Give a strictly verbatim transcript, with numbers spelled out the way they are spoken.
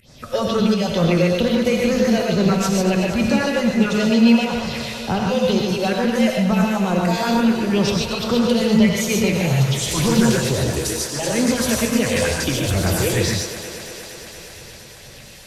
Otro obligatorio, treinta y tres grados de máxima en la capital, veintidós de mínima. Argote y Valverde van a marcar los picos con treinta y siete grados. Buenas noches, las rentas, la que viajan y las vacaciones.